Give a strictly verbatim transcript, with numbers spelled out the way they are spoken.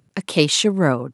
Acacia Road.